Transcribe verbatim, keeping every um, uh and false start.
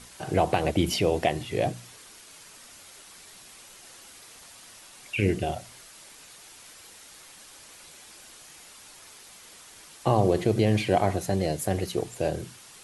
绕半个地球，感觉。是的。哦，我这边是二十三点三十九分。